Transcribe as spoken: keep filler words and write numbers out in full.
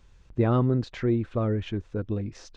The almond tree flourisheth at least.